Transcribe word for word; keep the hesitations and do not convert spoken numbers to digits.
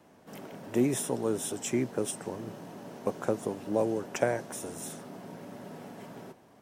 Diesel is the cheapest one because of lower taxes.